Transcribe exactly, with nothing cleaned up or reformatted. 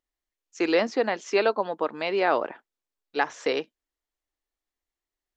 Silencio en el cielo como por media hora. La C.